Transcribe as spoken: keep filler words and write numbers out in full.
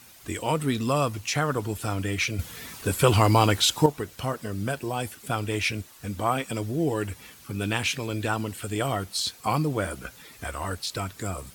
the Audrey Love Charitable Foundation, the Philharmonic's corporate partner MetLife Foundation, and buy an award from the National Endowment for the Arts on the web at arts dot gov.